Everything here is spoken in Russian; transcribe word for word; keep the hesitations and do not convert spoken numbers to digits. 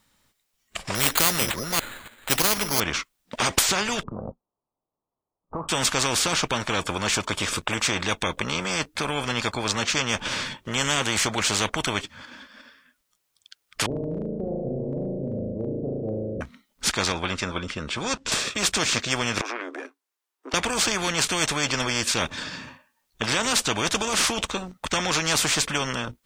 Никому. Ты правду говоришь? Абсолютно. То, что он сказал Саше Панкратову насчет каких-то ключей для папы, не имеет ровно никакого значения. Не надо еще больше запутывать. Сказал Валентин Валентинович. Вот источник его недружелюбия. Допросы его не стоят выеденного яйца. Для нас с тобой это была шутка, к тому же неосуществленная.